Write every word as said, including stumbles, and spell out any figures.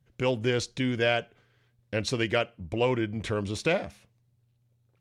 build this, do that. And so they got bloated in terms of staff.